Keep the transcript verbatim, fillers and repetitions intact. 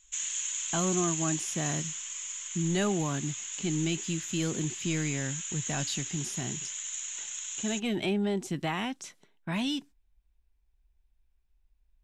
Eleanor once said, "No one can make you feel inferior without your consent." Can I get an amen to that? Right?